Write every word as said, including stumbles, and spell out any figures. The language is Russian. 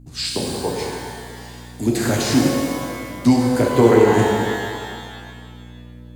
Что он хочет? Вот хочу дух, который